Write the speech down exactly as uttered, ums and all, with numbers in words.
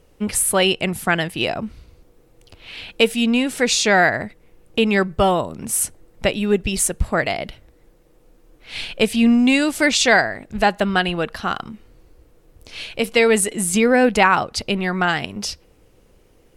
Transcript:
slate in front of you, if you knew for sure in your bones that you would be supported, if you knew for sure that the money would come, if there was zero doubt in your mind